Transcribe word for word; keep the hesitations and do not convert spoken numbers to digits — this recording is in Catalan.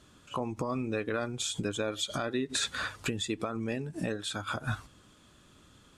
Es compon de grans deserts àrids, principalment el Sàhara.